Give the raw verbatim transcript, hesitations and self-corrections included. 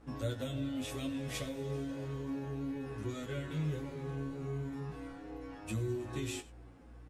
ददं श्वंशौ वरणियौ ज्योतिष